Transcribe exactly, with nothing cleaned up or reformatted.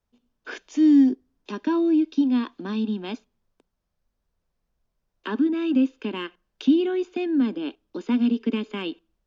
普通高尾行きが参ります。危ないですから黄色い線までお下がりください。